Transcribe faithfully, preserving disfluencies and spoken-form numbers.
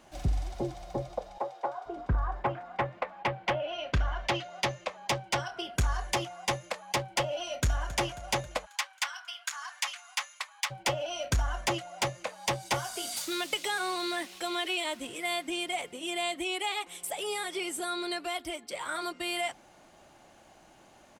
कमरिया धीरे धीरे धीरे धीरे सैया जी सामने बैठे जाम पी रे।